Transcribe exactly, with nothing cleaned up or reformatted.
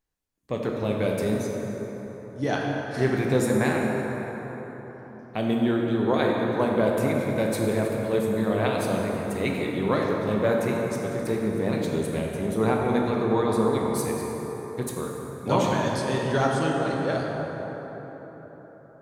But they're playing bad teams? Yeah. Yeah, but it doesn't matter. I mean, you're you're right, they're playing bad teams, but that's who they have to play from here on out, so I think you take it. You're right, they're playing bad teams, but they're taking advantage of those bad teams. What happened when they played the Royals earlier this season? Pittsburgh, No, Washington. man, it's it you're absolutely right, yeah.